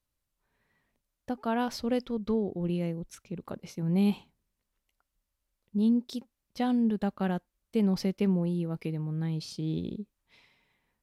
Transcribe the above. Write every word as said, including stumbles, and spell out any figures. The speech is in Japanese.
だからそれとどう折り合いをつけるかですよね。人気ジャンルだからって載せてもいいわけでもないし、